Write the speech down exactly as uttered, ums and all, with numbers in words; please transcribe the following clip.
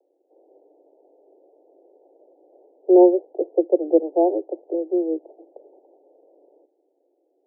Новости супердержавы последний вечер.